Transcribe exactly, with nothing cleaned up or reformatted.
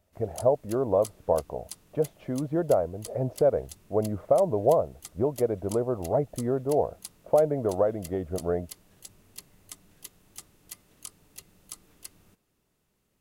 can help your love sparkle. Just choose your diamond and setting. When you've found the one, you'll get it delivered right to your door. Finding the right engagement ring